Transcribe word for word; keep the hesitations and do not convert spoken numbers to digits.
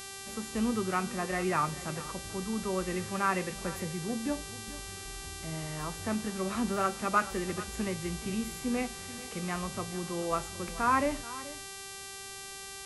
sostenuto durante la gravidanza, perché ho potuto telefonare per qualsiasi dubbio. Eh, ho sempre trovato dall'altra parte delle persone gentilissime che mi hanno saputo ascoltare